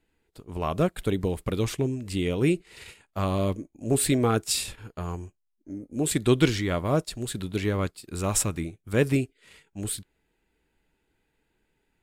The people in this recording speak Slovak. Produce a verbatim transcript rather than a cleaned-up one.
vláda, ktorý bol v predošlom dieli, uh, musí mať, um, musí dodržiavať, musí dodržiavať zásady vedy, musí